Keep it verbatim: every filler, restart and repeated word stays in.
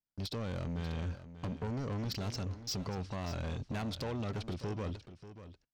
historie om, øh, om unge, unge Zlatan, som går fra øh, nærmest dårligt nok at spille fodbold,